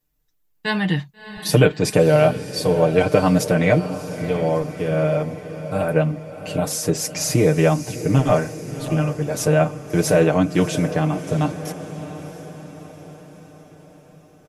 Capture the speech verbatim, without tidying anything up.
Vem är du? Absolut, det ska jag göra. Så jag heter Hannes Dernel. Jag är en klassisk serieentreprenör, skulle jag nog vilja säga. Det vill säga, jag har inte gjort så mycket annat än att